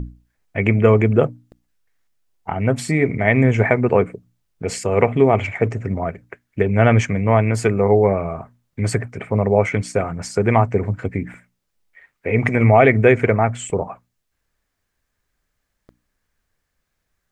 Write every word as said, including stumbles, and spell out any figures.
اجيب ده واجيب ده. عن نفسي مع اني مش بحب الايفون، بس هروح له علشان حته المعالج، لان انا مش من نوع الناس اللي هو ماسك التليفون اربعة وعشرين ساعه. انا استخدم على التليفون خفيف، فيمكن المعالج ده يفرق معاك في السرعه.